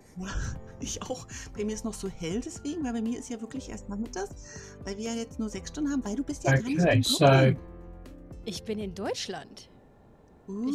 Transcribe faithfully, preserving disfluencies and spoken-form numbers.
Ja, ich auch. Bei mir ist noch so hell deswegen, weil bei mir ist ja wirklich erst nachmittags, weil wir ja jetzt nur sechs Stunden haben, weil du bist ja gar nicht in Deutschland. Ich bin in Deutschland. Uh.